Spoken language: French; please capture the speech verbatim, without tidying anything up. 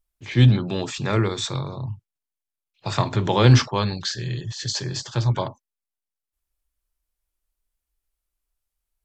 études, mais bon, au final, euh, ça, ça fait un peu brunch, quoi, donc c'est, c'est, c'est c'est très sympa.